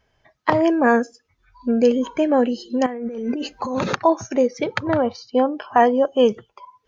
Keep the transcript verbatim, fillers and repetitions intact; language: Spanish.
Además del tema original del disco, ofrece una versión Radio Edit.